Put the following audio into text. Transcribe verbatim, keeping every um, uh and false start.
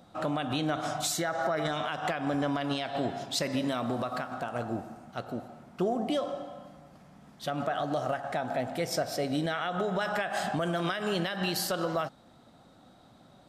ke Madinah, siapa yang akan menemani aku? Saidina Abu Bakar tak ragu, aku. Tu dia. Sampai Allah rakamkan kisah Saidina Abu Bakar menemani Nabi sallallahu alaihi wasallam.